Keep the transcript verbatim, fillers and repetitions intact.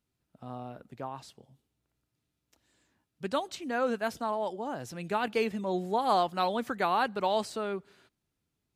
uh, the gospel. But don't you know that that's not all it was? I mean, God gave him a love, not only for God, but also